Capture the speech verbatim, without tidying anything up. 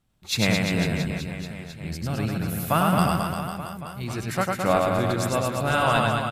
Champion. He's not even a farmer. He's a truck driver who just loves plowing.